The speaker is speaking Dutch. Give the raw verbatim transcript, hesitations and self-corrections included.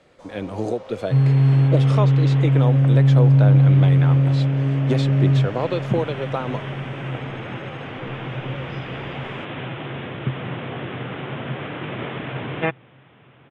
En Rob de Vijk. Onze gast is econoom Lex Hoogtuin en mijn naam is Jesse Pinser. We hadden het voor de reclame.